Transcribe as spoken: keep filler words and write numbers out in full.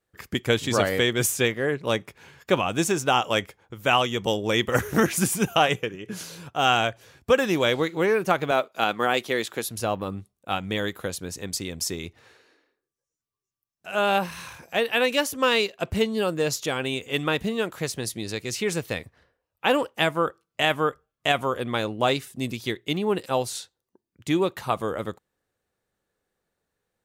because she's right. a famous singer. Like, come on, this is not like valuable labor for society. Uh, but anyway, we're we're going to talk about uh, Mariah Carey's Christmas album, uh, "Merry Christmas," M C M C. Uh, and, and I guess my opinion on this, Johnny, in my opinion on Christmas music is, here's the thing. I don't ever, ever, ever in my life need to hear anyone else do a cover of a